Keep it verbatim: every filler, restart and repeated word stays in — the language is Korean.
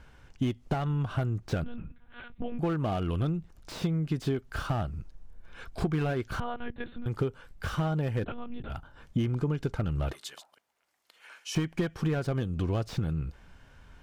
이 땀 한자는 몽골 말로는 칭기즈 칸, 쿠빌라이 칸 할 때 쓰는 그 칸에 해당합니다. 임금을 뜻하는 말이죠. 쉽게 풀이하자면 누르하치는